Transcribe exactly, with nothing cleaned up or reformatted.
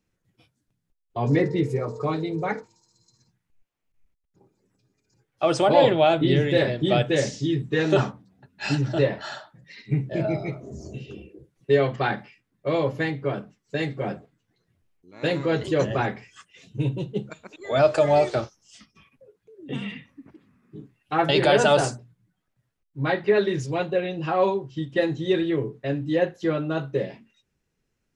Or maybe if you're calling back. I was wondering oh, why I'm hearing there, him, he's but... there, he's there now. He's there. Yeah. They are back. Oh, thank God. Thank God. Thank God you're okay. back. Welcome, welcome. Have hey guys, I was... Michael is wondering how he can hear you, and yet you're not there.